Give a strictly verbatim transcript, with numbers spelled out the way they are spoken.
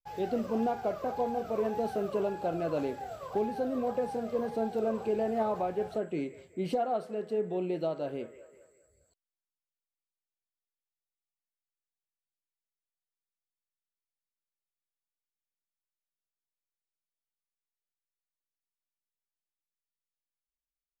येथून पुन्हा कट्टा कॉर्नर पर्यंत संचलन करण्यात आले। पोलिसांनी मोठ्या संख्येने संचलन केल्याने हा भाजपसाठी इशारा असल्याचे बोलले जात आहे।